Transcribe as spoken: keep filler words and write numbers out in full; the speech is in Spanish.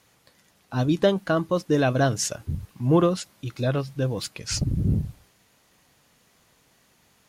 Habita en campos de labranza, muros y claros de bosques.